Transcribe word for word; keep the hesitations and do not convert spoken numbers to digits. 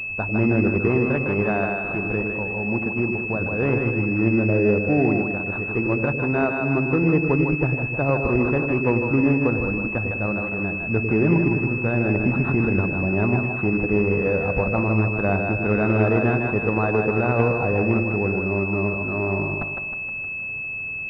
también es lo que te entra, que era siempre o, o mucho tiempo fue al revés, dividiendo la vida pública. Entonces te encontraste una, un montón de políticas de Estado provincial que confluyen con las políticas de Estado nacional. Los que vemos que nosotros estamos en el edificio siempre nos acompañamos, siempre eh, aportamos nuestra, nuestro grano de arena, se toma del otro lado, hay algunos que bueno, no, no, no